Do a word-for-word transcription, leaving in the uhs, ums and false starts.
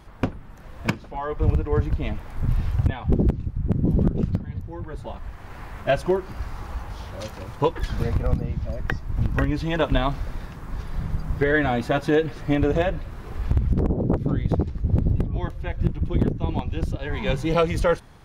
and as far open with the door as you can. Now, transport wrist lock. Escort. Okay. Hook. Break it on the apex. Bring his hand up now. Very nice. That's it. Hand to the head. Freeze. It's more effective to put your thumb on this side. There you go. See how he starts.